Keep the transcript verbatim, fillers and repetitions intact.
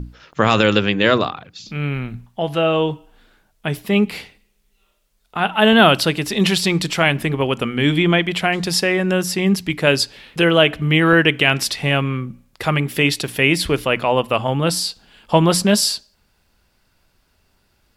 for how they're living their lives. Mm. Although I think, I, I don't know, it's like it's interesting to try and think about what the movie might be trying to say in those scenes, because they're like mirrored against him coming face to face with like all of the homeless homelessness.